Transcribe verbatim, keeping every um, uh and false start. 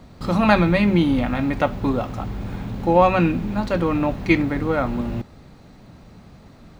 คือข้างในมันไม่มีอ่ะมันมีแต่เปลือกอ่ะกูว่ามันน่าจะโดนนกกินไปด้วยอ่ะมึง